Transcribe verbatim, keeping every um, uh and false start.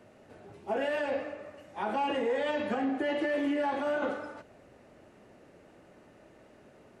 अरे अगर एक घंटे के लिए अगर